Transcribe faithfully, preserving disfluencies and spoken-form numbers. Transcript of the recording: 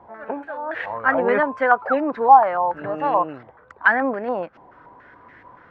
아니 왜냐면 제가 그림 좋아해요. 그래서 음. 아는 분이